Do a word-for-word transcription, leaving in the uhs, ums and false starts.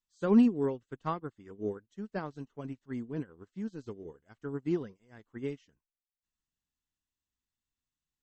Sony World Photography Award two thousand twenty-three winner refuses award after revealing A I creation.